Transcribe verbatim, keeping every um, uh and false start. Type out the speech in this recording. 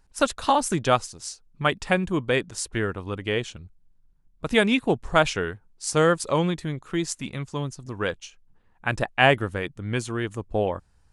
Such costly justice might tend to abate the spirit of litigation, but the unequal pressure serves only to increase the influence of the rich and to aggravate the misery of the poor.